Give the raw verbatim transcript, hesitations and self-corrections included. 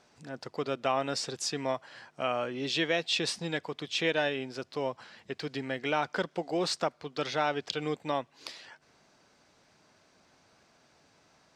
Tako da danes recimo je že več jasnine kot včeraj in zato je tudi megla kar pogosta po državi trenutno.